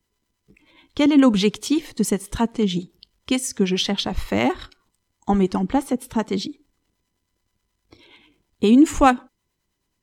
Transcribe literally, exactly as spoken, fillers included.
Quel est l'objectif de cette stratégie? Qu'est-ce que je cherche à faire en mettant en place cette stratégie? Et une fois